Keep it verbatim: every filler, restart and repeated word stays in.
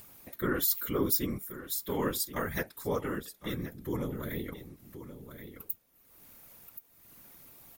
Edgar's clothing stores are headquartered in Bulawayo.